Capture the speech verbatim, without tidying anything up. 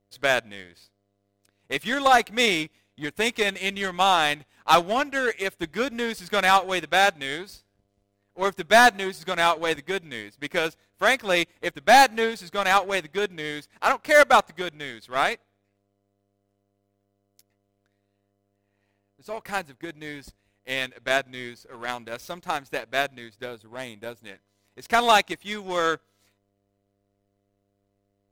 It's bad news. If you're like me, you're thinking in your mind, I wonder if the good news is going to outweigh the bad news, or if the bad news is going to outweigh the good news. Because, frankly, if the bad news is going to outweigh the good news, I don't care about the good news, right? There's all kinds of good news and bad news around us. Sometimes that bad news does reign, doesn't it? It's kind of like if you were